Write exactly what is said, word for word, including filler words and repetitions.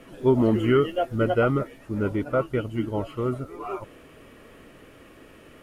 Oh mon Dieu ! madame, vous n'avez pas perdu grand-chose ?